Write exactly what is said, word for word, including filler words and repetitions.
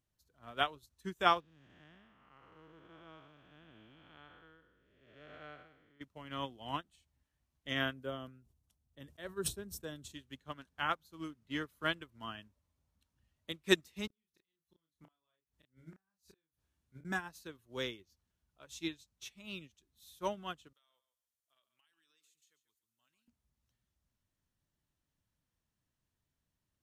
Uh, that was two thousand three point oh launch, and um, and ever since then, she's become an absolute dear friend of mine, and continues to influence my life in massive, massive ways. Uh, she has changed so much about